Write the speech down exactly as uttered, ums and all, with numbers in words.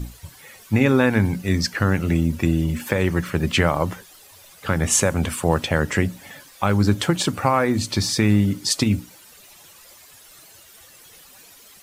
Neil Lennon is currently the favourite for the job, kind of seven to four territory. I was a touch surprised to see Steve